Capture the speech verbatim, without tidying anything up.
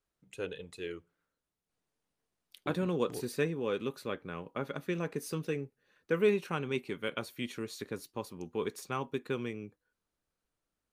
turn it into. I don't know what to say. What it looks like now. I, I feel like it's something they're really trying to make it as futuristic as possible, but it's now becoming